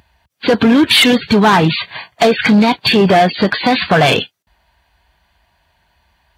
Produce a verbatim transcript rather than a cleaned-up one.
The Bluetooth device is connected successfully.